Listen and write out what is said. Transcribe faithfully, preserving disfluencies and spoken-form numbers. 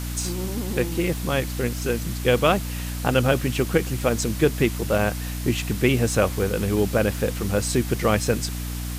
Vicky, if my experience is anything to go by, and I'm hoping she'll quickly find some good people there who she can be herself with and who will benefit from her super dry sense of